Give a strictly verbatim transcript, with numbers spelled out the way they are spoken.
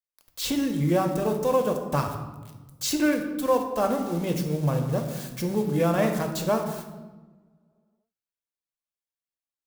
칠 위안대로 떨어졌다. 칠을 뚫었다는 의미의 중국말입니다. 중국 위안화의 가치가